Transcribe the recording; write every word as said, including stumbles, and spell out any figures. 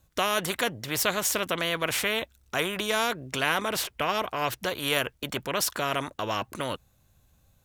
सप्ताधिकद्विसहस्रतमे वर्षे idea glamour star of the year इति पुरस्कारम् अवाप्नोत्।